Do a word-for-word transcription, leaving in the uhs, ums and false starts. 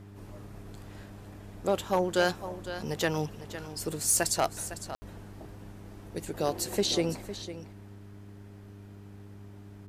rod holder, and the general, the general sort of setup, setup with regard to fishing. fishing.